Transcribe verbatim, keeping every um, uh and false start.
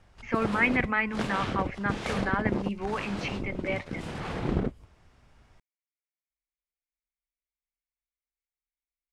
soll meiner Meinung nach auf nationalem Niveau entschieden werden.